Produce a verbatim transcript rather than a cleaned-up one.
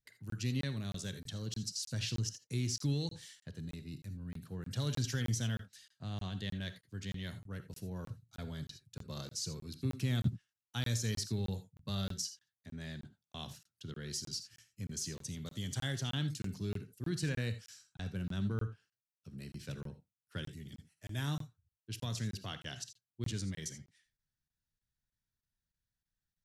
Virginia when I was at Intelligence Specialist A School at the Navy and Marine Corps Intelligence Training Center uh, on Dam Neck, Virginia, right before I went to Buds. So it was boot camp, I S A school, Buds, and then off to the races in the SEAL team. But the entire time, to include through today, I've been a member of Navy Federal Credit Union. And now they're sponsoring this podcast, which is amazing.